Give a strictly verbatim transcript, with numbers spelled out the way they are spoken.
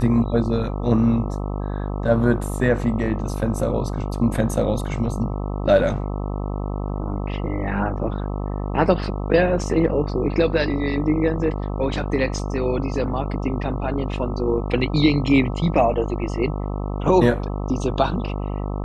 Marketingmäuse und da wird sehr viel Geld das Fenster rausgesch zum Fenster rausgeschmissen. Leider. Okay, ja, doch. Ja, doch, ja, das sehe ich auch so. Ich glaube, da die, die ganze, oh, ich habe die letzte, so diese Marketingkampagnen von so, von der I N G DiBa oder so gesehen. Oh, Ja. diese Bank.